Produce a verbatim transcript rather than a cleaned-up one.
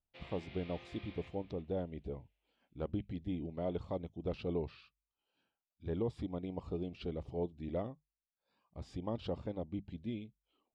היחס בין האוקסיפיט הפרונטל דיאמיטר ל-בי פי די הוא מעל אחת נקודה שלוש ללא סימנים אחרים של הפרעות גדילה, הסימן שאכן ה-בי פי די